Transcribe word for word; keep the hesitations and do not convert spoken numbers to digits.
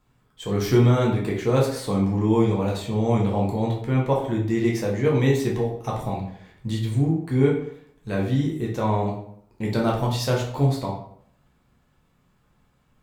sur le chemin de quelque chose, que ce soit un boulot, une relation, une rencontre, peu importe le délai que ça dure, mais c'est pour apprendre. Dites-vous que la vie est, en, est un apprentissage constant.